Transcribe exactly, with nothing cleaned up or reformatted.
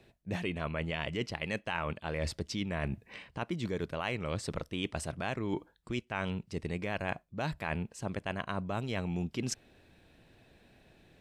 Dari namanya aja Chinatown alias pecinan. Tapi juga rute lain loh seperti Pasar Baru, Kuitang, Jatinegara, bahkan sampai Tanah Abang yang mungkin